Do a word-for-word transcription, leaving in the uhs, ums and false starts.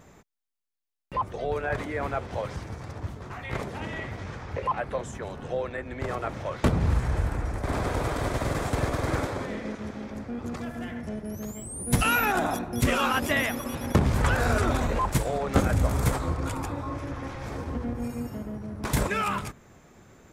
Drone allié en approche. Attention, drone ennemi en approche. Ah, tireur à terre. Drone en attente.